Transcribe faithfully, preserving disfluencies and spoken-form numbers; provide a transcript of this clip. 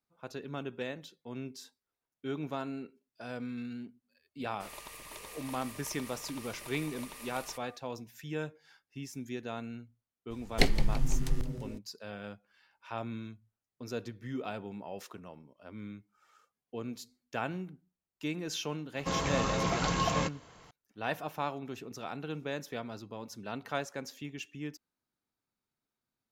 hatte immer eine Band und irgendwann, ähm, ja, um mal ein bisschen was zu überspringen, im Jahr zweitausendvier hießen wir dann irgendwann Matzen und äh, haben unser Debütalbum aufgenommen. Ähm, und dann ging es schon recht schnell. Also wir hatten schon Live-Erfahrungen durch unsere anderen Bands. Wir haben also bei uns im Landkreis ganz viel gespielt.